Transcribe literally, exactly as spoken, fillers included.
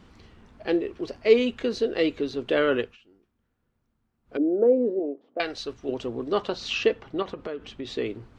And it was acres and acres of dereliction. Amazing expanse of water, with not a ship, not a boat to be seen.